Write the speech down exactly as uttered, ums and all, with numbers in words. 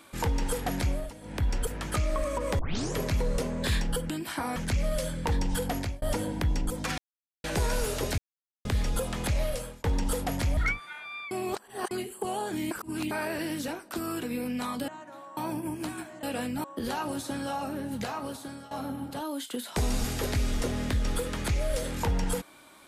I could have you now that I know that I know that I wasn't loved, I wasn't loved, I was just home.